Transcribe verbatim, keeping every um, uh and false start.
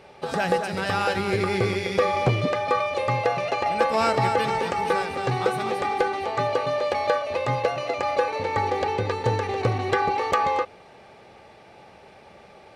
शहच नयारी